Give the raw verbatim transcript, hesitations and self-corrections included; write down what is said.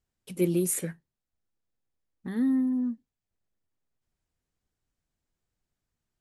Que delícia. Hum,